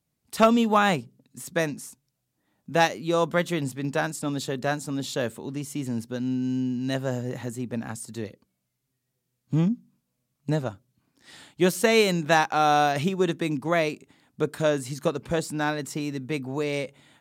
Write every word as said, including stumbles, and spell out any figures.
Tell me why, Spence, that your brethren's been dancing on the show, dancing on the show for all these seasons, but never has he been asked to do it. Hmm? Never. You're saying that uh, he would have been great because he's got the personality, the big wit,